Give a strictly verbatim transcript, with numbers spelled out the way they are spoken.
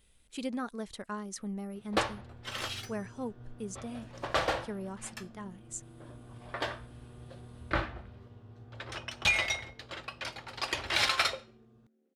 She did not lift her eyes when Mary entered. Where hope is dead, curiosity dies.